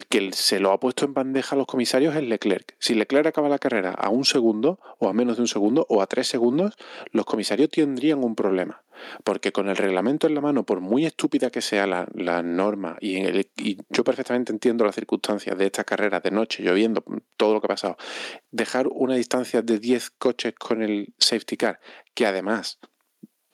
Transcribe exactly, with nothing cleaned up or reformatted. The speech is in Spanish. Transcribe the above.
que se lo ha puesto en bandeja a los comisarios es Leclerc. Si Leclerc acaba la carrera a un segundo, o a menos de un segundo, o a tres segundos, los comisarios tendrían un problema. Porque con el reglamento en la mano, por muy estúpida que sea la, la norma, y, en el, y yo perfectamente entiendo las circunstancias de esta carrera de noche, lloviendo, todo lo que ha pasado, dejar una distancia de diez coches con el safety car, que además